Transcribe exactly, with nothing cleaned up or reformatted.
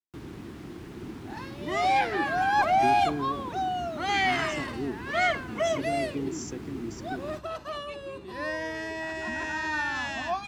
Second rescue.